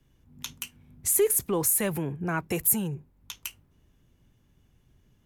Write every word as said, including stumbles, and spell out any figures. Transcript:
six plus seven na thirteen.